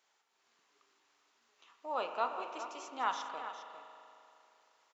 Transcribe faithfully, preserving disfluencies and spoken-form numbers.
ой какой ты стесняшка